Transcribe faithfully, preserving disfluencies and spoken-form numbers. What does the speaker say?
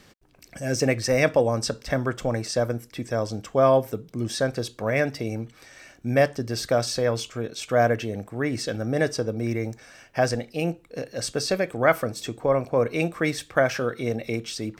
As an example, on September twenty-seventh, two thousand twelve, the Lucentis brand team met to discuss sales tr- strategy in Greece, and the minutes of the meeting has an inc- a specific reference to quote-unquote increased pressure in H C